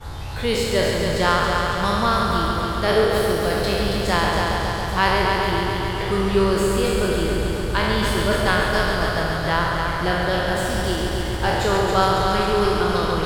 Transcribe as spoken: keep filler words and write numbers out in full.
Christ ꯀꯨꯝꯖꯥ ꯃꯃꯥꯡꯒꯤ ꯇꯔꯨꯛꯁꯨꯕ ꯆꯍꯤꯆꯥꯗ ꯚꯥꯔꯠꯀꯤ ꯈꯨꯟꯌꯣꯜ ꯁꯦꯝꯕꯒꯤ ꯑꯅꯤꯁꯨꯕ ꯇꯥꯡꯀꯛ ꯃꯇꯝꯗ ꯂꯝꯗꯝ ꯑꯁꯤꯒꯤ ꯑꯆꯧꯕ ꯃꯌꯣꯜ ꯑꯃ